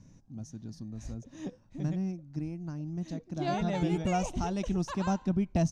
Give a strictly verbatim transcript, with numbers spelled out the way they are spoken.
messages सुंदर sir मैंने grade nine में चेक कराया था, बी प्लस था, लेकिन उसके बाद कभी टेस्ट